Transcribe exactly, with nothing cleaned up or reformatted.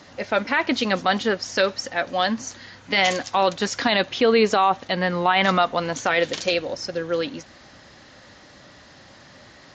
If I'm packaging a bunch of soaps at once, then I'll just kind of peel these off and then line them up on the side of the table so they're really easy.